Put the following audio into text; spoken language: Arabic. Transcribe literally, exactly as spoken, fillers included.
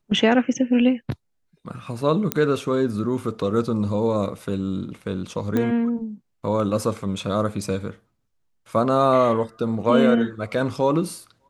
مش هيعرف يسافر ليه؟ حصل له كده شوية ظروف اضطرته ان هو في ال... في الشهرين دول امم. هو للأسف مش هيعرف يسافر. فانا رحت مغير ياه. المكان خالص.